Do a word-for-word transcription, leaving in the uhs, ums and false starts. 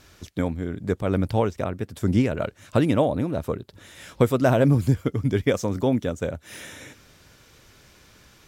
nu om hur det parlamentariska arbetet fungerar. Jag hade ingen aning om det här förut. Har ju fått lära mig under, under resans gång, kan jag säga.